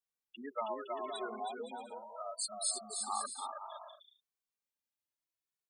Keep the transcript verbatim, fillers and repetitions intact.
give our uh, some